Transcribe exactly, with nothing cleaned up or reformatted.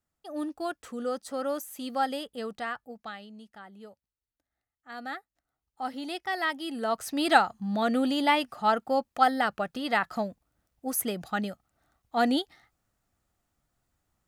अनि उनको ठुलो छोरो शिवले एउटा उपाय निकाल्यो, आमा, अहिलेका लागि लक्ष्मी र मनुलीलाई घरको पल्लापट्टि राखौँ, उसले भन्यो, अनि